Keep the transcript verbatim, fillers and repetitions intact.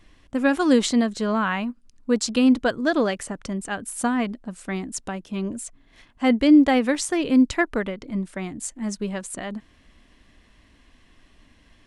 The Revolution of July, which gained but little acceptance outside of France by kings, had been diversely interpreted in France, as we have said.